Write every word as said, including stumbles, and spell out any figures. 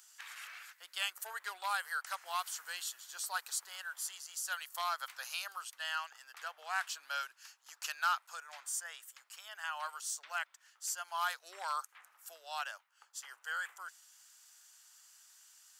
Hey gang, before we go live here, a couple observations. Just like a standard C Z seventy-five, if the hammer's down in the double action mode, you cannot put it on safe. You can, however, select semi or full auto. So your very first